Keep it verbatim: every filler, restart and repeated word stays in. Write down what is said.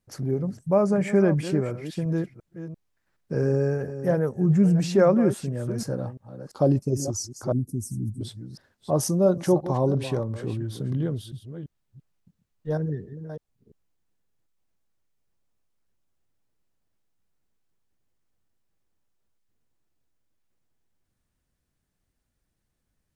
katılıyorum. Bazen şöyle bir şey var. Şimdi e, yani ucuz bir şey alıyorsun ya mesela. Kalitesiz, kalitesiz ucuz. Aslında çok pahalı bir şey almış oluyorsun biliyor musun? Yani